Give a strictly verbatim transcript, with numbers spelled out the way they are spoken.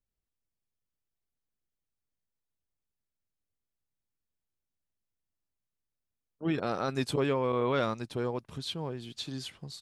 Oui, un, un nettoyeur, euh, ouais, un nettoyeur haute pression, ouais, ils utilisent, je pense.